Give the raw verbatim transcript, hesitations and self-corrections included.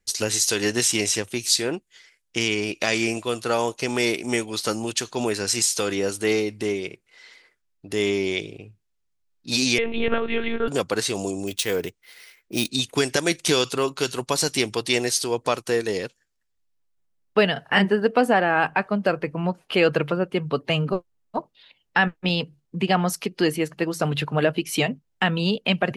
las historias de ciencia ficción, eh, ahí he encontrado que me, me gustan mucho como esas historias de, de, de, y, y en, y en audiolibros me ha parecido muy, muy chévere. Y, y cuéntame qué otro, qué otro pasatiempo tienes tú aparte de leer. Bueno, antes de pasar a, a contarte como qué otro pasatiempo tengo, ¿no? A mí, digamos que tú decías que te gusta mucho como la ficción. A mí en